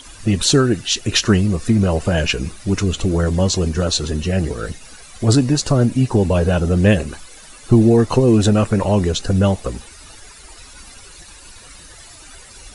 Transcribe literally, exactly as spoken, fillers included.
The absurd ex extreme of female fashion, which was to wear muslin dresses in January, was at this time equalled by that of the men, who wore clothes enough in August to melt them.